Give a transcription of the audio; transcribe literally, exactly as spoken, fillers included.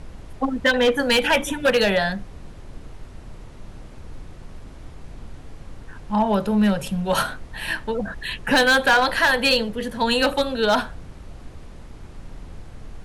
我好像没字没太听过这个人。哦，我都没有听过，我可能咱们看的电影不是同一个风格。